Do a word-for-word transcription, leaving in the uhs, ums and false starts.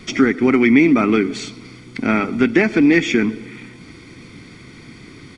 Strict. What do we mean by loose? Uh, the definition